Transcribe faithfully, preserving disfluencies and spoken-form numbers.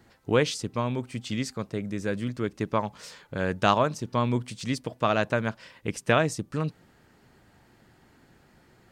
Wesh, c'est pas un mot que tu utilises quand t'es avec des adultes ou avec tes parents. Euh, daronne, c'est pas un mot que tu utilises pour parler à ta mère, et cetera. Et c'est plein de